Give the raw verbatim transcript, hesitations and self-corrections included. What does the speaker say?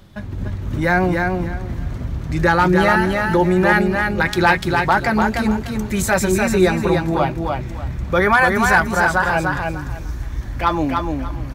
yang yang di dalamnya dominan laki-laki, bahkan mungkin Tisa sendiri yang perempuan. Bagaimana Tisa perasaan kamu?